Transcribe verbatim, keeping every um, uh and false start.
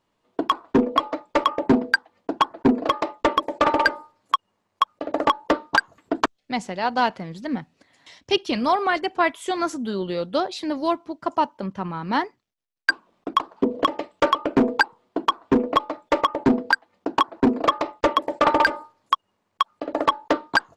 Mesela daha temiz değil mi? Peki normalde partisyon nasıl duyuluyordu? Şimdi Warp'u kapattım tamamen.